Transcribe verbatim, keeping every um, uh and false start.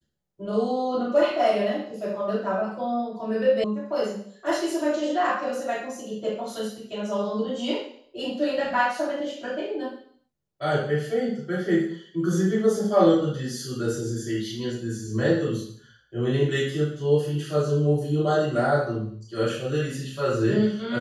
No no puerpério, né, que foi quando eu estava com com meu bebê, muita coisa. Acho que isso vai te ajudar, porque você vai conseguir ter porções pequenas ao longo do dia, e tu ainda bate sua meta de proteína. Ai, perfeito, perfeito. Inclusive, você falando disso, dessas receitinhas, desses métodos, eu me lembrei que eu tô a fim de fazer um ovinho marinado, que eu acho uma delícia de fazer. Uhum.